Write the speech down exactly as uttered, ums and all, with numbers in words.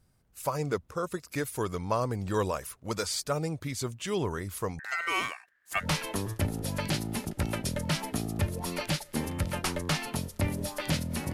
Find the perfect gift for the mom in your life with a stunning piece of jewelry from